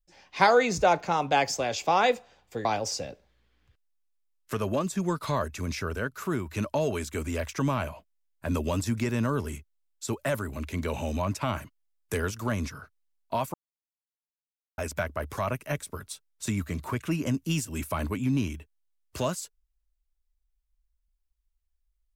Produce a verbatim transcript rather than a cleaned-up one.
harrys.com backslash five for your trial set. For the ones who work hard to ensure their crew can always go the extra mile, and the ones who get in early so everyone can go home on time, there's Grainger, offering supplies backed by product experts so you can quickly and easily find what you need. Plus,